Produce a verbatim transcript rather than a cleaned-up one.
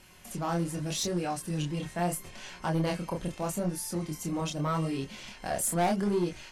festivali završili, ostao još Beer Fest, ali nekako pretpostavljam da su se utisci možda malo i e, slegli.